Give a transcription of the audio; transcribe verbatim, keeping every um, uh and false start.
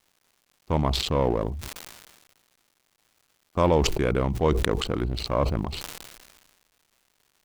Thomas Sowell. Taloustiede on poikkeuksellisessa asemassa.